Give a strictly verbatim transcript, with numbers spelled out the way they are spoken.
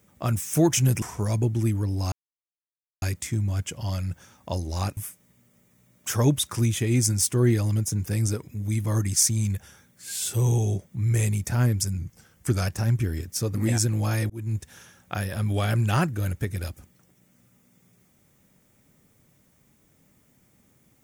unfortunately probably rely too much on a lot of tropes, cliches, and story elements and things that we've already seen so many times and for that time period. So the yeah. reason why I wouldn't, I, I'm why I'm not going to pick it up.